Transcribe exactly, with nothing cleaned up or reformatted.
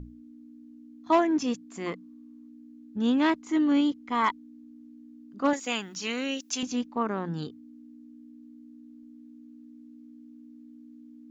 本日にがつむいかごぜんじゅういちじ頃に